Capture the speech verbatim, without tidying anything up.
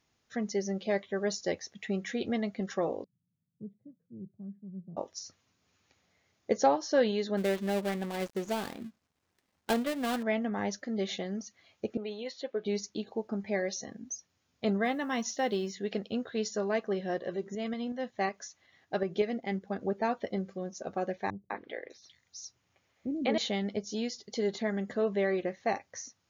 differences in characteristics between treatment and controls, which could create partial results. It's also used when there's no randomized design. Under non-randomized conditions, it can be used to produce equal comparisons. In randomized studies, we can increase the likelihood of examining the effects of a given endpoint without the influence of other factors. In addition, it's used to determine covariate effects.